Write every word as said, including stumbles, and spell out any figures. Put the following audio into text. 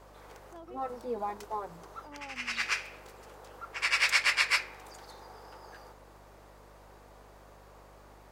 งอนกี่วันก่อน